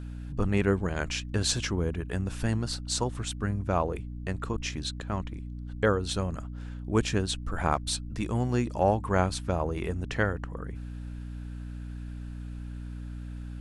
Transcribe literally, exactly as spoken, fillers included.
Bonita Ranch is situated in the famous Sulphur Spring Valley in Cochise County, Arizona, which is perhaps the only all-grass valley in the territory.